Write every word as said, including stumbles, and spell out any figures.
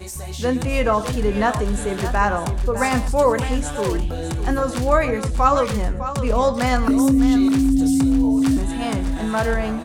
Then Theodulf heeded nothing save the battle, but ran forward hastily, and those warriors followed him. The old man in his hand and muttering,